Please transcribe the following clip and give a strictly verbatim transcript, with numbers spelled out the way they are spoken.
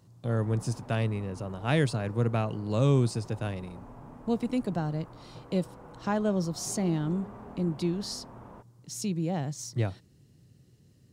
or when cystathionine is on the higher side, what about low cystathionine? Well, if you think about it, if high levels of SAM induce C B S, yeah.